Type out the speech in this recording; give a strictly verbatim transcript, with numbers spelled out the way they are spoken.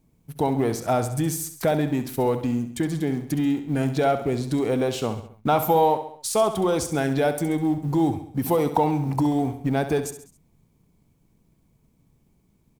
Congress as this candidate for the twenty twenty-three Nigeria presidential election. Now for Southwest Nigeria, Tinubu go before he come go United States.